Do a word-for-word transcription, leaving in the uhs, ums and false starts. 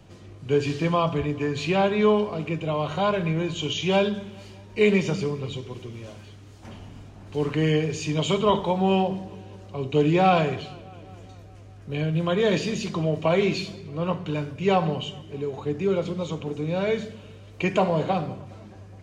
del sistema penitenciario, hay que trabajar a nivel social en esas segundas oportunidades. Porque si nosotros como autoridades, me animaría a decir si como país no nos planteamos el objetivo de las segundas oportunidades, ¿qué estamos dejando?